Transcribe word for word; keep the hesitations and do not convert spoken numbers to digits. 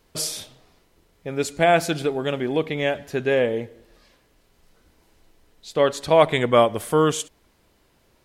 in this passage that we're going to be looking at today starts talking about the first